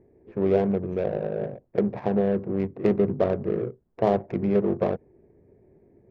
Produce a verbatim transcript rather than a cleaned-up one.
ويعمل آه، امتحانات ويتقبل بعد تعب كبير وبعد